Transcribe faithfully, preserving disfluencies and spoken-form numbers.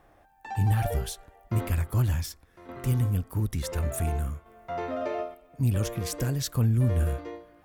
Ni nardos, ni caracolas tienen el cutis tan fino, ni los cristales con luna